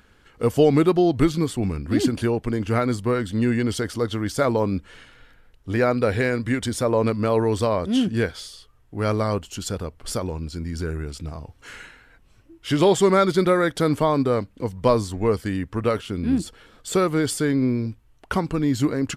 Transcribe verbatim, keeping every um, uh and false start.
A formidable businesswoman recently mm. opening Johannesburg's new unisex luxury salon, Leander Hair and Beauty Salon at Melrose Arch. Mm. Yes, we're allowed to set up salons in these areas now. She's also a managing director and founder of Buzzworthy Productions, mm. servicing companies who aim to